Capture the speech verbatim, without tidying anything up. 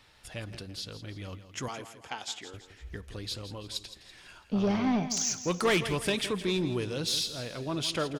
Hampton, so maybe I'll drive past your, your place almost. Yes. Um, well, great. Well, thanks for being with us. I, I want to start